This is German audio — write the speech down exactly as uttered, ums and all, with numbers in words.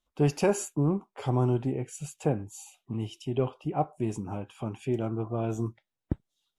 Durch Testen kann man nur die Existenz, nicht jedoch die Abwesenheit von Fehlern beweisen.